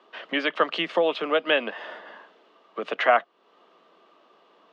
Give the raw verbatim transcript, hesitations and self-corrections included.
Music from Keith Fullerton Whitman with the track